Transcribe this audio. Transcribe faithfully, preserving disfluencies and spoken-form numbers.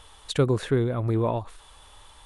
struggle through, and we were off.